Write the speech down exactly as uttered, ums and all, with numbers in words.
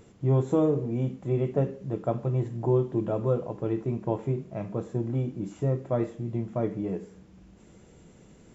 he also reiterated the company's goal to double operating profit and possibly its share price within five years